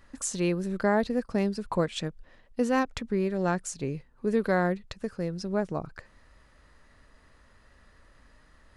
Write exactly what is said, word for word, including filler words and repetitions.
Laxity with regard to the claims of courtship is apt to breed a laxity with regard to the claims of wedlock.